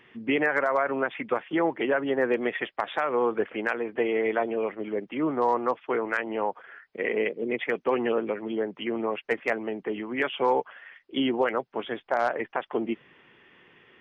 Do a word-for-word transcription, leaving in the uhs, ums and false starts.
viene a agravar una situación que ya viene de meses pasados, de finales del año dos mil veintiuno. No fue un año, eh, en ese otoño del dos mil veintiuno, especialmente lluvioso, y bueno, pues esta, estas condiciones